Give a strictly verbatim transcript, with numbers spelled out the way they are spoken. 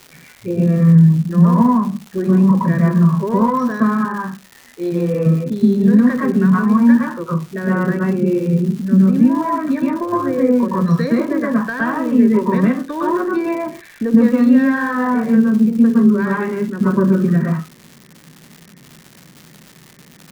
eh, no, pudimos comprarnos cosas, eh, y no escatimamos en gasto. La verdad que nos dimos el tiempo de conocer, de gastar y de comer todo lo que, lo que había en los distintos lugares. Me acuerdo que la